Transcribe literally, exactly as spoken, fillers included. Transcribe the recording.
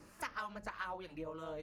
จะเอามันจะเอาอย่างเดียวเลย